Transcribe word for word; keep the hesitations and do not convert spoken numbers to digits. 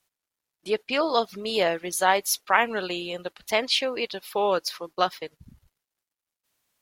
The appeal of Mia resides primarily in the potential it affords for bluffing.